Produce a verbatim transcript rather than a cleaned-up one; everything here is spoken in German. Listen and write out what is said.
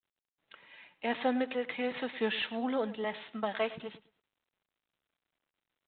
Er vermittelt Hilfe für Schwule und Lesben bei rechtlichen